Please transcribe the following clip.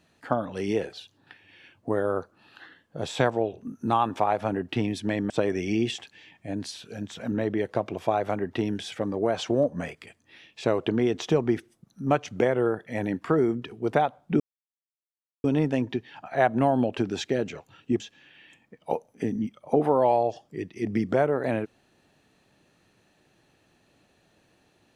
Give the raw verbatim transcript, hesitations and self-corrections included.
currently is, where uh, several non five hundred teams may say the East, and, and, and maybe a couple of five hundred teams from the West won't make it. So to me, it'd still be much better and improved without doing anything to, abnormal to the schedule. You, in, overall, it, it'd be better, and it